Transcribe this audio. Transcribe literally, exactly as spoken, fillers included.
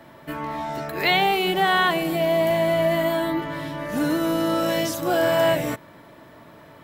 The great I am.